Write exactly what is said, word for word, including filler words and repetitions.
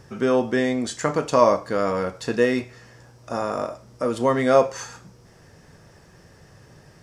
Bill Bing's Trumpet Talk. Uh, today uh, I was warming up